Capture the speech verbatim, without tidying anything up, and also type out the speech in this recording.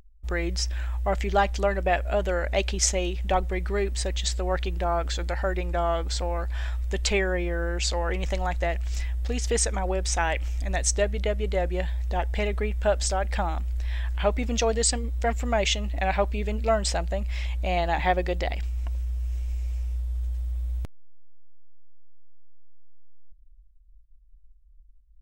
breeds, or if you'd like to learn about other A K C dog breed groups such as the working dogs or the herding dogs or the terriers or anything like that, please visit my website, and that's w w w dot pedigreed pups dot com. I hope you've enjoyed this information, and I hope you've learned something, and uh, have a good day.